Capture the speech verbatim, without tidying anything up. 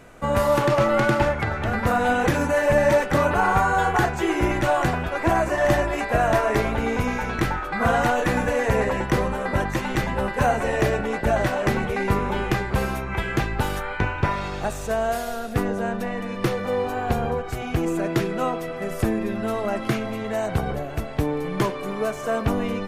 寒い